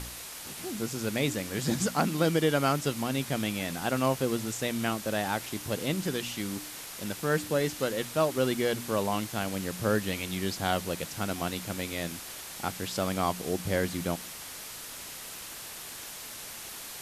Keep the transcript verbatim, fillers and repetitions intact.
This is amazing. There's just unlimited amounts of money coming in. I don't know if it was the same amount that I actually put into the shoe in the first place, but it felt really good for a long time when you're purging and you just have like a ton of money coming in after selling off old pairs you don't